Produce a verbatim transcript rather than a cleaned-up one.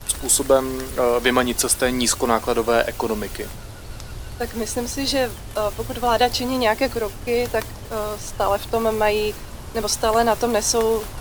způsobem vymanit se z té nízkonákladové ekonomiky? Tak myslím si, že pokud vláda činí nějaké kroky, tak stále v tom mají, nebo stále na tom nesou